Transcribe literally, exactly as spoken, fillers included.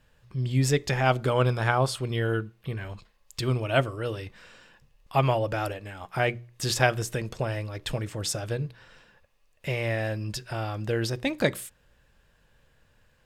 music to have going in the house when you're, you know, doing whatever, really, I'm all about it now. I just have this thing playing like twenty-four seven. And um, there's, I think, like